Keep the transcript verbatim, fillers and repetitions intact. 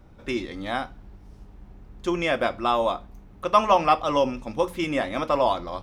ติอย่างเงี้ยจูเนียร์แบบเราอ่ะก็ต้องรองรับอารมณ์ของพวกซีเนียร์อย่างเงี้ยมาตลอดเหรอ